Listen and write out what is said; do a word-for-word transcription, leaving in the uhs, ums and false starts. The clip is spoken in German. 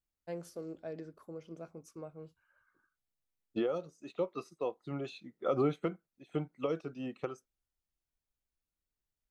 Angst und all diese komischen Sachen zu machen. Ja, das, ich glaube, das ist auch ziemlich. Also ich finde, ich finde Leute, die Calisthenics